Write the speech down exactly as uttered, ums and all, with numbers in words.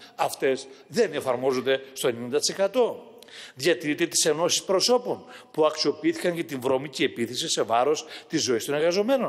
Αυτές δεν εφαρμόζονται στο ενενήντα τοις εκατό. Διατηρείται τις ενώσεις προσώπων που αξιοποιήθηκαν για την βρώμικη επίθεση σε βάρος της ζωής των εργαζομένων.